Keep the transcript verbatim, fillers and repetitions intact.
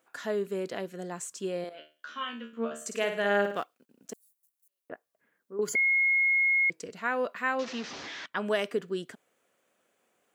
COVID over the last year kind of brought us together, but we're also how how have you and where could we